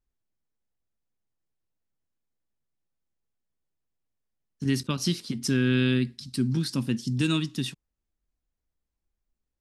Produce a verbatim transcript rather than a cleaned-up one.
C'est des sportifs qui te, qui te boostent, en fait, qui te donnent envie de te suivre.